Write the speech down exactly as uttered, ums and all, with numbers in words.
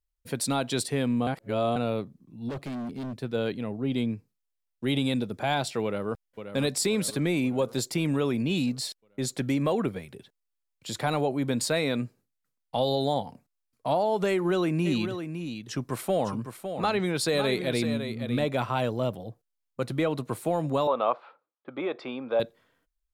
if it's not just him uh, uh, looking into the, you know, reading reading into the past or whatever, whatever then it seems whatever, to me whatever. what this team really needs is to be motivated, which is kind of what we've been saying all along. All they really need, they really need to perform, to perform. I'm not even going to say, at a, at, a, at, a, at a mega high level, but to be able to perform well enough to be a team that